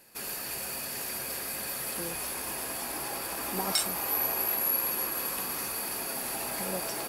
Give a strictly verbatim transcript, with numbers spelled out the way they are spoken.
Вот. Масло. Вот.